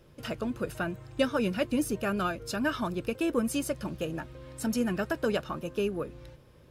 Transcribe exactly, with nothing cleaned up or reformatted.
提供培訓，讓學員喺短時間內掌握行業嘅基本知識同技能，甚至能夠得到入行嘅機會。